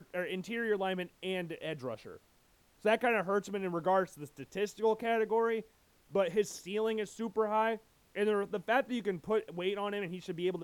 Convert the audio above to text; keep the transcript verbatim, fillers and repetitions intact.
or interior lineman and edge rusher. So that kind of hurts him in regards to the statistical category, but his ceiling is super high. And the, the fact that you can put weight on him and he should be able